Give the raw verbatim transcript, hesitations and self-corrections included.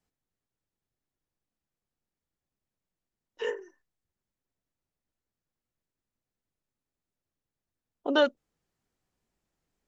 근데